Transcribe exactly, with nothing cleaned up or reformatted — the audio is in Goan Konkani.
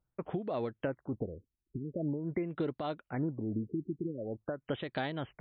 खूब आवडटात कुत्रे. तांकां मेंटेन करपाक आनी ब्रिडीचे कुत्रे आवडटात तशें कांय नासता.